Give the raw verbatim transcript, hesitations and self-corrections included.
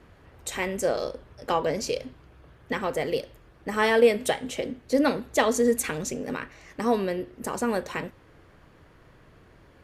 穿着高跟鞋，然后再练，然后要练转圈，就是那种教室是长形的嘛，然后我们早上的团